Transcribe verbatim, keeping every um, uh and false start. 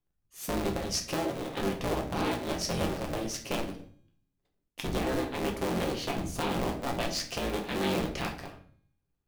Fundi baiskeli anatoa baadhi ya sehemu za baiskeli. Kijana anatuonyesha mfano wa baiskeli anayotaka.